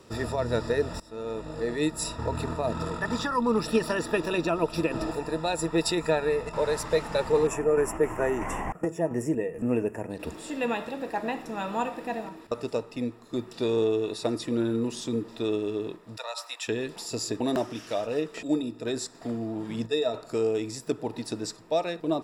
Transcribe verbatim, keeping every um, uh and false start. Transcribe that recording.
Fii foarte atent să eviți ochii patru. Dar de ce românul știe să respecte legea în Occident? Întrebați pe cei care o respectă acolo și nu o respectă aici. De ce ani de zile nu le dă carnetul? Și le mai trebuie carnet, mai moare pe careva. Atâta timp cât uh, sancțiunile nu sunt uh, drastice să se pună în aplicare, unii trăiesc cu ideea că există portițe de scăpare, până